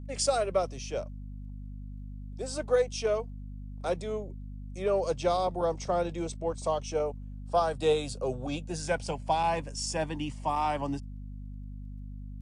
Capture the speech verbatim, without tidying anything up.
excited about this show. This is a great show. I do, you know, a job where I'm trying to do a sports talk show five days a week. This is episode five seventy-five on this